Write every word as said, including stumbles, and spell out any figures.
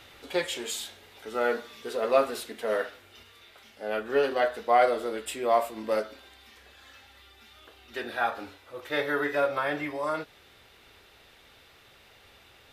the pictures, because I this I love this guitar, and I'd really like to buy those other two off them, but it didn't happen. Okay, here we got ninety-one.